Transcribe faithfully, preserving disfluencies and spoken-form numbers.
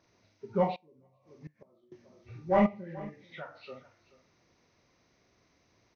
the gospel of the One thing in each chapter